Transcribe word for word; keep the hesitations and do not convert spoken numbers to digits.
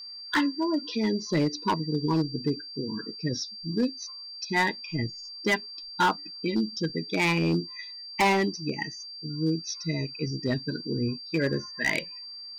I really can say it's probably one of the big four, because Roots Tech has stepped up into the game, and yes, Roots Tech is definitely here to stay.